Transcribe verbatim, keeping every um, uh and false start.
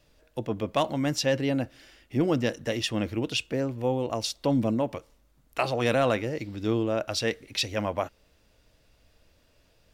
Op een bepaald moment zei er een... Jongen, dat, dat is zo'n grote speelvogel als Tom van Noppen. Dat is al geweldig, hè? Ik bedoel, als hij, ik zeg, ja, maar wat...